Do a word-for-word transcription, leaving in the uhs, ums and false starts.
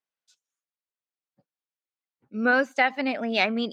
Most definitely. I mean,